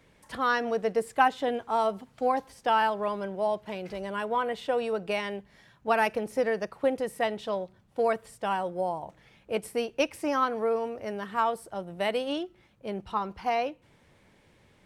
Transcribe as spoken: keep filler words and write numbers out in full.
Time with a discussion of fourth style Roman wall painting, and I want to show you again what I consider the quintessential fourth style wall. It's the Ixion room in the house of the Vettii in Pompeii.